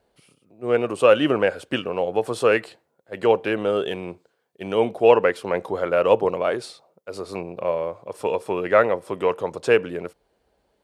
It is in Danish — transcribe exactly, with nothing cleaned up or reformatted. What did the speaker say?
nu ender du så alligevel med at have spildt nogle år. Hvorfor så ikke have gjort det med en, en ung quarterback, som man kunne have lært op undervejs? Altså sådan at, at, få, at få i gang og få gjort komfortabel i N F L.